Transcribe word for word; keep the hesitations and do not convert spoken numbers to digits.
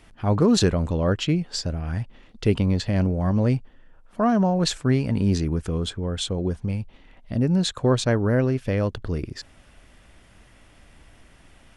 "How goes it, Uncle Archie?" said I, taking his hand warmly, for I am always free and easy with those who are so with me, and in this course I rarely fail to please.